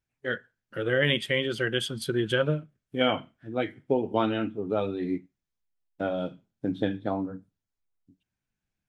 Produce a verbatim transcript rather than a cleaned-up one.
Here, are there any changes or additions to the agenda? Yeah, I'd like to pull the financials out of the uh consent calendar.